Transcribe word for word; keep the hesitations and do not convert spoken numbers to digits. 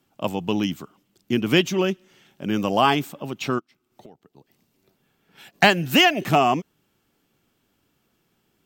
of a believer, individually and in the life of a church corporately. And then come